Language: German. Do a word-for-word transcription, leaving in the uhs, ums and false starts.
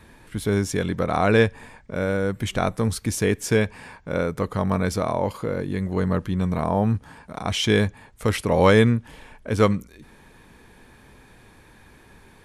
beispielsweise sehr liberale äh, Bestattungsgesetze. Äh, da kann man also auch äh, irgendwo im alpinen Raum Asche verstreuen. Also